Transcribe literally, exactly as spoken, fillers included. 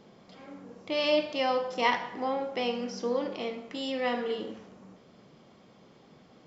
Tay Teow Kiat Wong Peng Soon and P Ramlee